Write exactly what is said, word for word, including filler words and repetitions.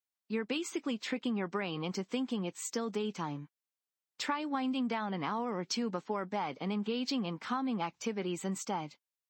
You're basically tricking your brain into thinking it's still daytime. Try winding down an hour or two before bed and engaging in calming activities instead.